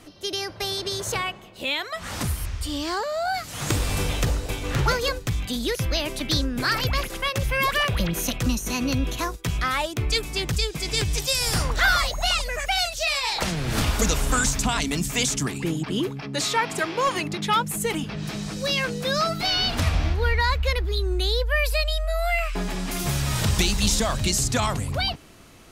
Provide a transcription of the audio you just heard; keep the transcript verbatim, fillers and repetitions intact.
Do-do, baby shark. Him? Still? William, do you swear to be my best friend forever? In sickness and in kelp? I do-do-do-do-do-do-do! High fin for friendship! For the first time in Fishtory. Baby, the sharks are moving to Chomp City. We're moving? We're not gonna be neighbors anymore? Baby Shark is starring. Wait.